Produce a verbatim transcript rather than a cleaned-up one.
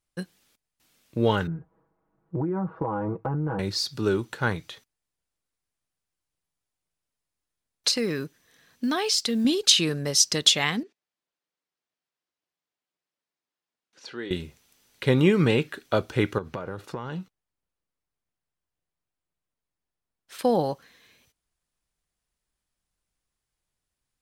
one. We are flying a nice blue kite. two. Nice to meet you, Mister Chen. three. Can you make a paper butterfly? four.